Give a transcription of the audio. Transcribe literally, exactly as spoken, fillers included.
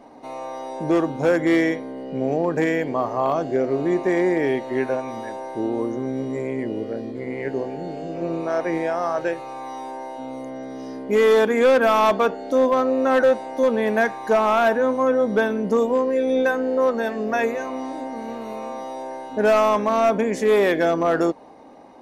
दुर्भगे മൂഢേ മഹാഗർവിതേ കിടന്നെപ്പോഴും നീ ഉറങ്ങിയിടുന്നറിയാതെ ഏറിയൊരാപത്തു വന്നെടുത്തു നിനക്കാരും ഒരു ബന്ധുവുമില്ലെന്നു നിർണയം രാമാഭിഷേകമടു